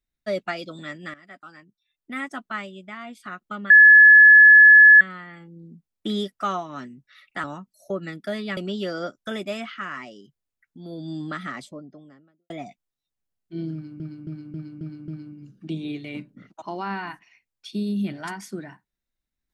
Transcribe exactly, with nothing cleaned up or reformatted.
เลยไปตรงนั้นนะแต่ตอนนั้นน่าจะไปได้สักประมาณปีก่อนแต่ว่าคนมันก็ยังไม่เยอะก็เลยได้ถ่ายมุมมหาชนตรงนั้นมาด้วยแหละอืมอืมอืมอืมอืมอืมดีเลย เพราะว่าที่เห็นล่าสุดอะ